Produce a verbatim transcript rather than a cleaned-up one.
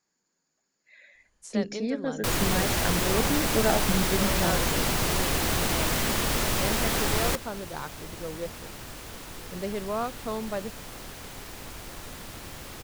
Die Then in the Tiere sitzen lunch meist am Boden oder auf niedrigen there was Plattformen. and had prevailed upon the doctor to go with them. When they had walked home by the